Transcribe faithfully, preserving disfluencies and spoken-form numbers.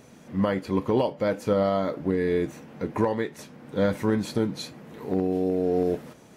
made to look a lot better with a grommet, uh, for instance, or